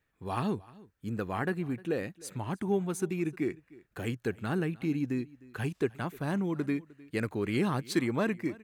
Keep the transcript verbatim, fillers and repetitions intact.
Wow! இந்த வாடகை வீட்ல ஸ்மார்ட் ஹோம் வசதி இருக்கு. கை தட்டுனா லைட் எரியுது, கை தட்டுனா ஃபேன் ஓடுது. எனக்கு ஒரே ஆச்சரியமா இருக்கு.